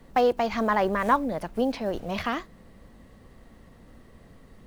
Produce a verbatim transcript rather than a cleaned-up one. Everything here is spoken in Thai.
ไปไปทำอะไรมานอกเหนือจากวิ่งเทรลอีกไหมคะ